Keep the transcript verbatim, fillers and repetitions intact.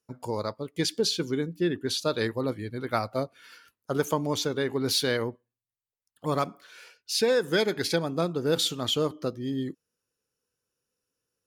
ancora, perché spesso e volentieri questa regola viene legata alle famose regole S E O. Ora, se è vero che stiamo andando verso una sorta di